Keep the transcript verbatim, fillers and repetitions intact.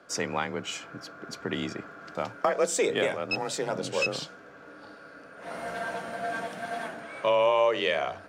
Same language. It's, it's pretty easy. So. All right, let's see it. Yeah, yeah. I want to see how this works. Sure. Oh, yeah.